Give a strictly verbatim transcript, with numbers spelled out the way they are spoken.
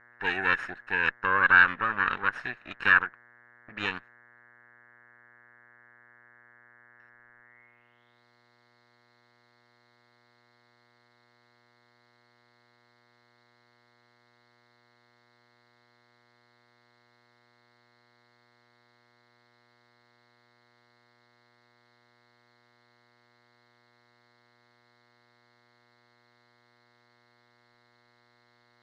te iba a decir que todo era en broma o algo así y quedar bien.